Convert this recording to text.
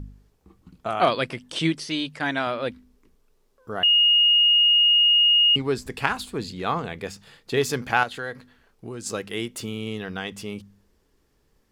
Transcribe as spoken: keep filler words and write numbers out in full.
Uh, oh, like a cutesy kind of like. Right. He was the cast was young, I guess. Jason Patric was like eighteen or nineteen.